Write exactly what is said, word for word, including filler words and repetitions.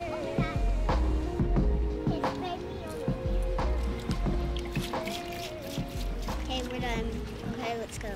Okay, we're done. Okay, let's go.